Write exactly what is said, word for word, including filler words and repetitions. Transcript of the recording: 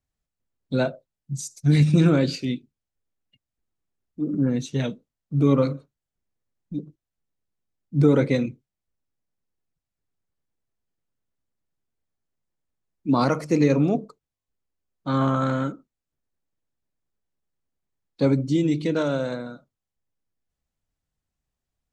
لا، ستمية واتنين وعشرين. ماشي يلا. دورك. دورك انت. معركة اليرموك. آه. طب اديني كده.